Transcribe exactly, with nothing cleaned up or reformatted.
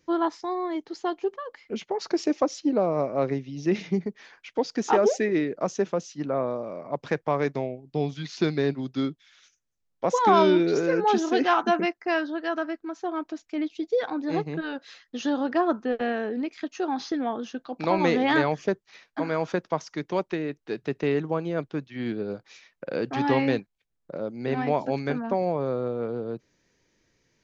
relations et tout ça du bac. Je pense que c'est facile à, à réviser. Je pense que c'est Ah bon? assez, assez facile à, à préparer dans, dans une semaine ou deux. Parce que, Waouh, tu sais, euh, moi, tu je sais, regarde avec, euh, je regarde avec ma soeur un peu ce qu'elle étudie. On dirait Mhm. que je regarde euh, une écriture en chinois. Je Non, comprends mais, mais rien. en fait, non, mais en fait, parce que toi, tu étais éloigné un peu du, euh, euh, du Ouais, domaine. Euh, mais ouais, moi, en même exactement. temps, euh,